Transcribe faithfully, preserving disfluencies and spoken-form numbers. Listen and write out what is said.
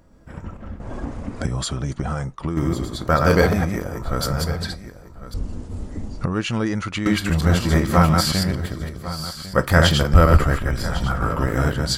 They also leave behind clues about their behavior and personality. Originally introduced to investigate violent serial killers, where catching the perpetrator is a matter of great urgency.